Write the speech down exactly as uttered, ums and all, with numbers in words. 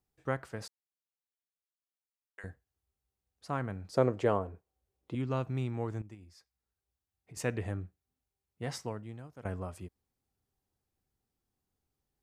breakfast. Simon, son of John, do you love me more than these? He said to him, Yes, Lord, you know that I love you.